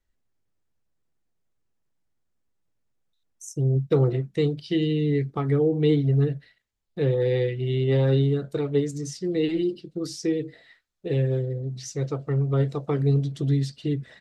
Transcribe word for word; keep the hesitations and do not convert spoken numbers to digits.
Sim, então ele tem que pagar o M E I, né? É, e aí, através desse M E I que você, é, de certa forma, vai estar pagando tudo isso que